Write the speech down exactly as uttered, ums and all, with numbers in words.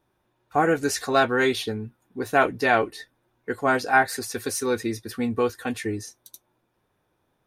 Part of this collaboration, without doubt, requires access to facilities between both countries.